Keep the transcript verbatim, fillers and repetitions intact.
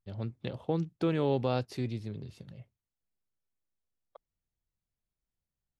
や、本当に、本当にオーバーツーリズムですよね。